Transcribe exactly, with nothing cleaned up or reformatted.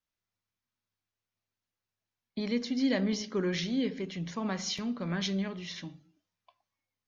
Il étudie la musicologie et fait une formation comme ingénieur du son.